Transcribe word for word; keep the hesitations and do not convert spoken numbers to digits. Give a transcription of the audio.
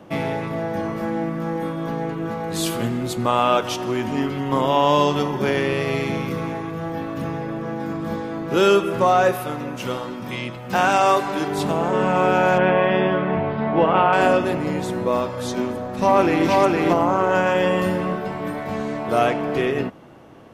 His friends marched with him all the way. The fife and drum beat out the time, while in his box of polished pine, like dead